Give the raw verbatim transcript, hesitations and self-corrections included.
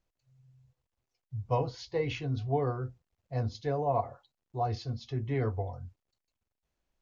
Both stations were, and still are, licensed to Dearborn.